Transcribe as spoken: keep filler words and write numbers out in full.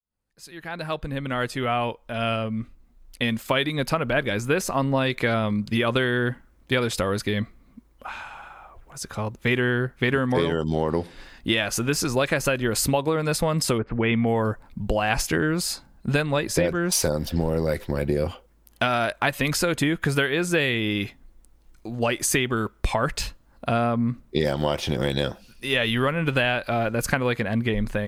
So you're kind of helping him and R two out um, and fighting a ton of bad guys. This, unlike um, the other the other Star Wars game, what's it called? Vader Vader Immortal. Vader Immortal. Yeah. So this is, like I said, you're a smuggler in this one, so it's way more blasters than lightsabers. That sounds more like my deal. Uh, I think so too, because there is a lightsaber part. Um, yeah, I'm watching it right now. Yeah, you run into that. Uh, that's kind of like an endgame thing.